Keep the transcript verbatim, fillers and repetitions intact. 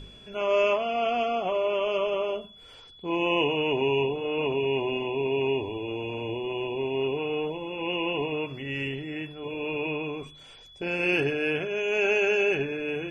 Dominus te